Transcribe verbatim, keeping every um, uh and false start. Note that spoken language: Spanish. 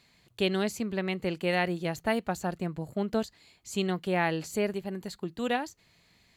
que no es simplemente el quedar y ya está y pasar tiempo juntos, sino que al ser diferentes culturas,